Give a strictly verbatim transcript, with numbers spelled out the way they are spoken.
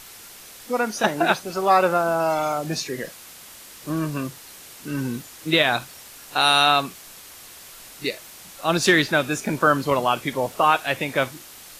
What I'm saying, just, there's a lot of uh, mystery here. Mm-hmm. Mm-hmm. Yeah. Um, yeah. On a serious note, this confirms what a lot of people thought, I think, of